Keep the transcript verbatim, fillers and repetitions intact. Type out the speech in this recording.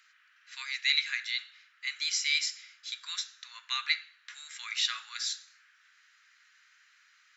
for his daily hygiene. Andy says he goes to a public pool for his showers.